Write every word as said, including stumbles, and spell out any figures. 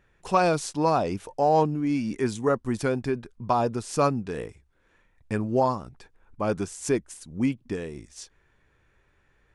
class life, ennui is represented by the Sunday, and want by the six weekdays.